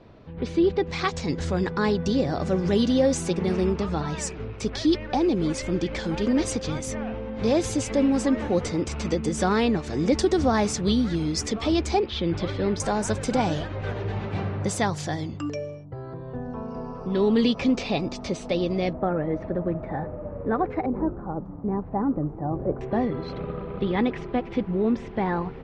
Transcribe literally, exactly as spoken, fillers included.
received a patent for an idea of a radio signaling device to keep enemies from decoding messages. Their system was important to the design of a little device we use to pay attention to film stars of today, the cell phone. Normally content to stay in their burrows for the winter, Lata and her cubs now found themselves exposed. The unexpected warm spell